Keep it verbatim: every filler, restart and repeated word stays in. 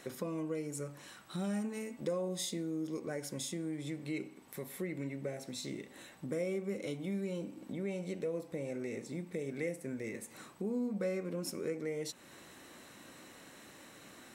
The fundraiser, honey, those shoes look like some shoes you get for free when you buy some shit, baby. And you ain't you ain't get those paying less. You pay less than less. Ooh, baby, them some ugly ass.